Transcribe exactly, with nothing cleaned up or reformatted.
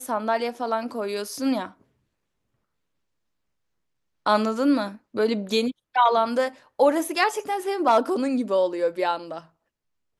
sandalye falan koyuyorsun ya. Anladın mı? Böyle geniş bir alanda orası gerçekten senin balkonun gibi oluyor bir anda.